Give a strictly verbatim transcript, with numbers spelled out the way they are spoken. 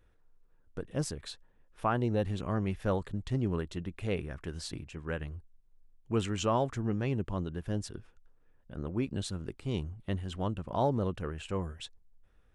But Essex, finding that his army fell continually to decay after the siege of Reading, was resolved to remain upon the defensive, and the weakness of the king and his want of all military stores